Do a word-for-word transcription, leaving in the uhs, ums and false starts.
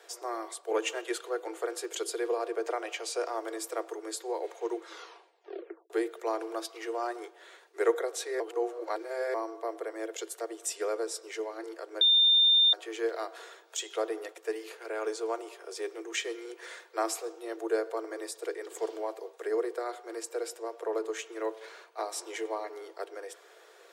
Na společné tiskové konferenci předsedy vlády Petra Nečase a ministra průmyslu a obchodu k plánům na snižování byrokracie. Vám pan premiér představí cíle ve snižování administrativní zátěže a příklady některých realizovaných zjednodušení. Následně bude pan ministr informovat o prioritách ministerstva pro letošní rok a snižování administrativní